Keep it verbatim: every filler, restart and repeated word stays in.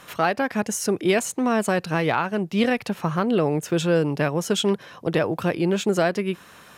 Freitag hat es zum ersten Mal seit drei Jahren direkte Verhandlungen zwischen der russischen und der ukrainischen Seite gegeben.